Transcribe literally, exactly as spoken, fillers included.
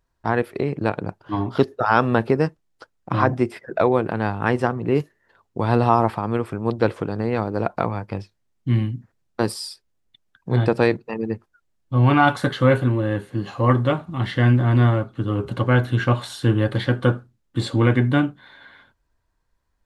عارف ايه؟ لا لا، اه. خطة عامة كده، اه. احدد فيها الاول انا عايز اعمل ايه، وهل هعرف اعمله في المدة الفلانية ولا لا، وهكذا. امم. بس. وانت طيب بتعمل ايه؟ هو أنا عكسك شوية في الم- في الحوار ده، عشان أنا بط- بطبيعتي شخص بيتشتت بسهولة جدا.